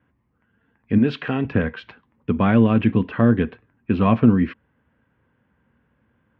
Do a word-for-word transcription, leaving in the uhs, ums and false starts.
In this context, the biological target is often referred